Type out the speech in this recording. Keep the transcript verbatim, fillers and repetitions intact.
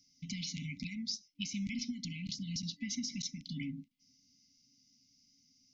de reclams i cimells naturals de les espècies que es capturen.